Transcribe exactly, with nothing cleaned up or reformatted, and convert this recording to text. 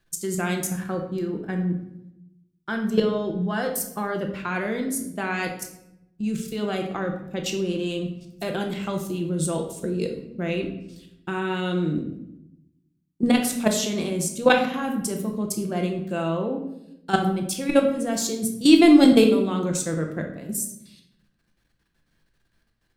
It's designed to help you un- unveil what are the patterns that you feel like are perpetuating an unhealthy result for you, right? Um, next question is, do I have difficulty letting go of material possessions even when they no longer serve a purpose?